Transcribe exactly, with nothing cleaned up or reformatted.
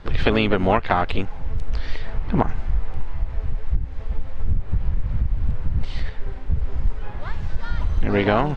Feeling even more cocky. Come on. Here we go.